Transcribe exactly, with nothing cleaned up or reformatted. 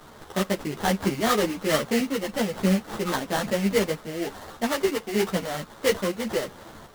或者是它主要的一个针对的重心是买家针对的服务，然后这个服务可能对投资者